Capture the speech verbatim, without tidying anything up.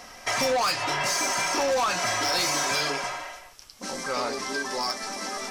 Go on! Go on! I need blue. Oh god. Blue blocked.